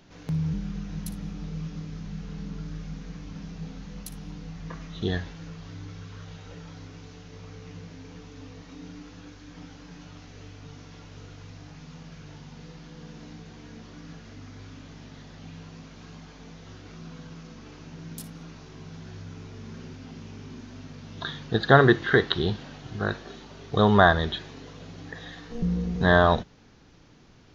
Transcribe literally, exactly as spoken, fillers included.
here. It's gonna be tricky, but we'll manage. Now,